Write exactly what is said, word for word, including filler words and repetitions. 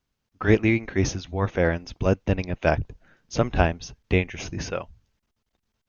Greatly increases warfarin's blood-thinning effect, sometimes dangerously so.